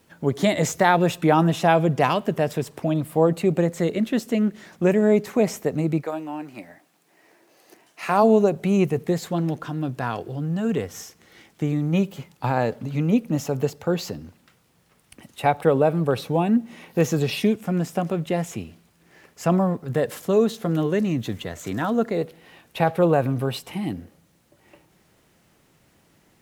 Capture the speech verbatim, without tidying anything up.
We can't establish beyond the shadow of a doubt that that's what's pointing forward to, but it's an interesting literary twist that may be going on here. How will it be that this one will come about? Well, notice the unique, uh, the uniqueness of this person. Chapter eleven, verse one, this is a shoot from the stump of Jesse, somewhere that flows from the lineage of Jesse. Now look at chapter eleven, verse ten.